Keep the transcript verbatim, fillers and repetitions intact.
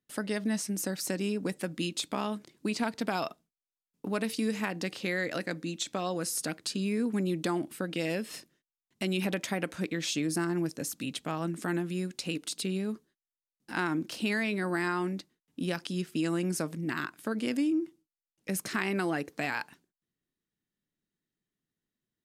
forgiveness in Surf City with the beach ball. We talked about what if you had to carry, like a beach ball was stuck to you when you don't forgive and you had to try to put your shoes on with this beach ball in front of you, taped to you, um, carrying around yucky feelings of not forgiving is kind of like that.